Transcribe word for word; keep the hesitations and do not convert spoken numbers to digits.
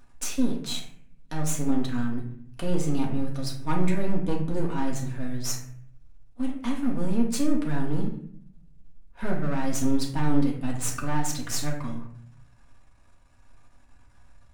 Teach, Elsie went on, gazing at me with those wondering big blue eyes of hers. Whatever will you do, Brownie? Her horizon was bounded by the scholastic circle.